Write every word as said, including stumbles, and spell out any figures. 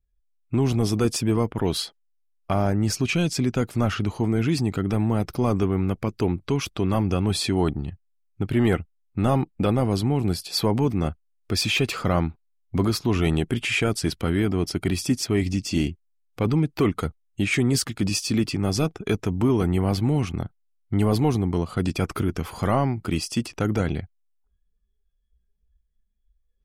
Нужно задать себе вопрос: а не случается ли так в нашей духовной жизни, когда мы откладываем на потом то, что нам дано сегодня? Например, нам дана возможность свободно посещать храм, богослужение, причащаться, исповедоваться, крестить своих детей. Подумать только, еще несколько десятилетий назад это было невозможно. Невозможно было ходить открыто в храм, крестить и так далее.